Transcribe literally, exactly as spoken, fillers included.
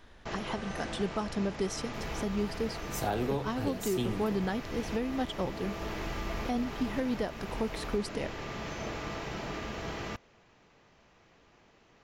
I haven't got to the bottom of this yet, said Eustace. Salgo I will do cinco. Before the night is very much older. And he hurried up the corkscrew stair.